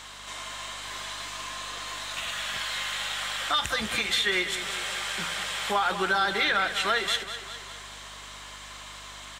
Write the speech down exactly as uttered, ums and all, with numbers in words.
I think it's, it's quite a good idea actually. It's